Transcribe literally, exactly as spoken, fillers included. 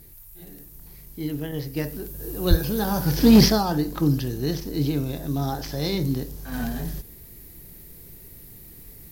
You better get, well, it's like a three-sided country, this, as you might say, isn't it? Aye.